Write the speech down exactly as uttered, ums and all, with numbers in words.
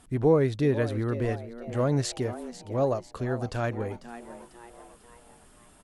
We boys did as we were bid, drawing the skiff well up clear of the tideway.